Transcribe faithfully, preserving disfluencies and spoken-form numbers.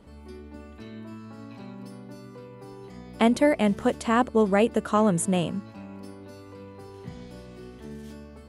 Enter and Put tab will write the column's name.